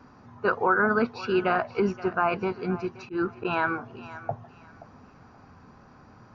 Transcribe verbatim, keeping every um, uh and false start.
The order Lichida is divided into two families.